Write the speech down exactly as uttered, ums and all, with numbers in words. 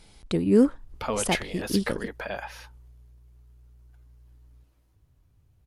Do you? Poetry as a career path.